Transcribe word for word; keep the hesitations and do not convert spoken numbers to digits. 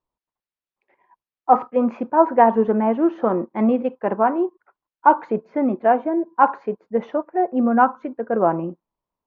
Els principals gasos emesos són anhídrid carbònic, òxids de nitrogen, òxids de sofre i monòxid de carboni.